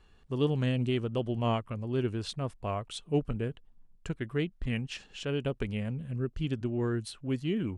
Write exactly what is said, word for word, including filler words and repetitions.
The little man gave a double knock on the lid of his snuff-box, opened it, took a great pinch, shut it up again, and repeated the words, "With you."